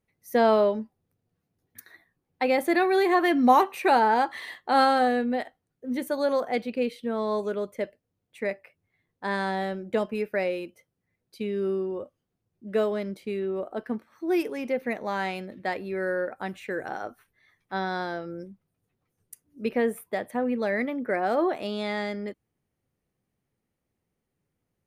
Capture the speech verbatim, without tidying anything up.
So, I guess I don't really have a mantra, um, just a little educational little tip, trick. Um, don't be afraid to go into a completely different line that you're unsure of. Um, because that's how we learn and grow, and